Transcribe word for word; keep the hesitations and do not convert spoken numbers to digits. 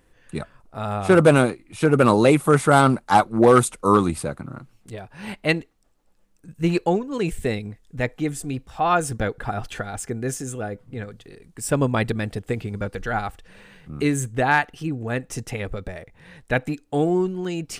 Yeah. Uh, should have been a should have been a late first round, at worst early second round. Yeah. And the only thing that gives me pause about Kyle Trask, and this is like, you know, some of my demented thinking about the draft, mm. is that he went to Tampa Bay. That the only